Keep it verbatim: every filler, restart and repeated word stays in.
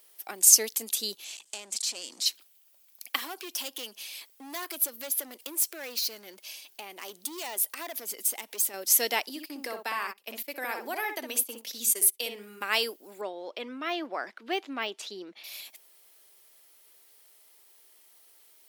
uncertainty and change. I hope you're taking nuggets of wisdom and inspiration and, and ideas out of this episode so that you, you can, can go, go back and figure out what are the missing pieces in my role, in my work, with my team.